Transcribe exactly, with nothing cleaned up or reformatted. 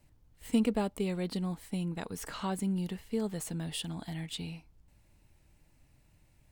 Think about the original thing that was causing you to feel this emotional energy.